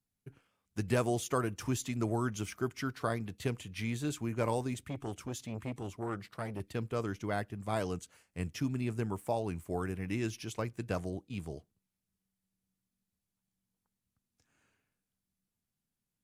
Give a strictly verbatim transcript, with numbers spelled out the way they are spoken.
The devil started twisting the words of Scripture, trying to tempt Jesus. We've got all these people twisting people's words, trying to tempt others to act in violence, and too many of them are falling for it, and it is, just like the devil, evil.